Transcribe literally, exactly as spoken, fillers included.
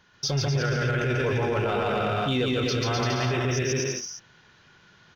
Son generalmente de forma ovalada y de aproximadamente